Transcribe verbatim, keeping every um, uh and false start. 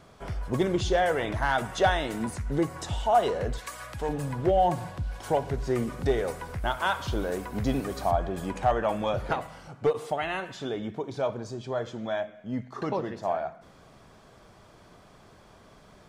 We're going to be sharing how James retired from one property deal. Now, actually, you didn't retire, did you? You carried on working. No. But financially, you put yourself in a situation where you could, could retire. retire.